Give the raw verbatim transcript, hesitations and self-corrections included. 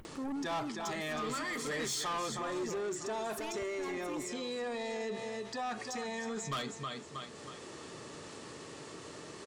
DuckTales, with Paul's Razors, DuckTales, here in DuckTales. Mike, Mike, Mike, Mike.